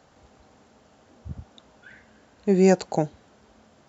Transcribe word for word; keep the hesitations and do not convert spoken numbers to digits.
ветку